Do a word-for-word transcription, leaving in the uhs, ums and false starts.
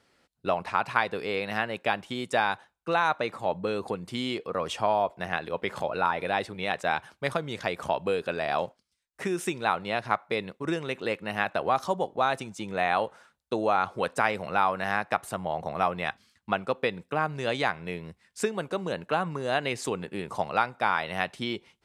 ลองท้าทายตัวเองนะฮะในการที่จะกล้าไปขอเบอร์คนที่เราชอบนะฮะหรือว่าไปขอไลน์ก็ได้ช่วงนี้อาจจะไม่ค่อยมีใครขอเบอร์กันแล้วคือสิ่งเหล่านี้ครับเป็นเรื่องเล็กๆนะฮะแต่ว่าเขาบอกว่าจริงๆแล้วตัวหัวใจของเรานะฮะกับสมองของเราเนี่ยมันก็เป็นกล้ามเนื้ออย่างหนึ่งซึ่งมันก็เหมือนกล้ามเนื้อในส่วนอื่นๆของร่างกายนะฮะที่